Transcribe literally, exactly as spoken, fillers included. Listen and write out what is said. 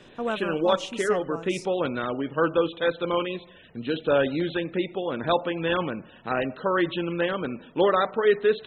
However, and watch care over was, people, and uh, we've heard those testimonies, and just uh, using people and helping them and uh, encouraging them. And Lord, I pray at this